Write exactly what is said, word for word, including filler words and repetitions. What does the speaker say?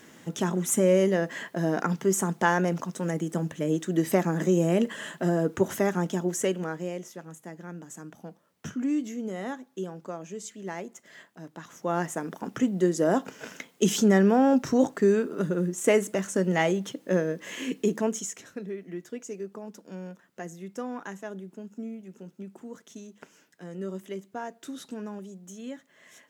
un carrousel euh, un peu sympa, même quand on a des templates, ou de faire un réel. Euh, pour faire un carrousel ou un réel sur Instagram, ben, ça me prend plus d'une heure, et encore je suis light, euh, parfois ça me prend plus de deux heures, et finalement pour que euh, seize personnes like, euh, et quand il se... le, le truc c'est que quand on passe du temps à faire du contenu, du contenu court qui euh, ne reflète pas tout ce qu'on a envie de dire,